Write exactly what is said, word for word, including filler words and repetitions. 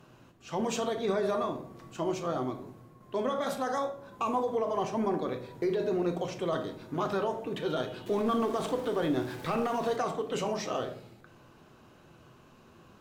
সমস্যাটা কি হয় জানো? সমস্যা হয় আমাকে, তোমরা প্যাঁচ লাগাও, আমাকে পোলাপান অসম্মান করে, এইটাতে মনে কষ্ট লাগে, মাথায় রক্ত উঠে যায়, অন্যান্য কাজ করতে পারি না, ঠান্ডা মাথায় কাজ করতে সমস্যা হয়।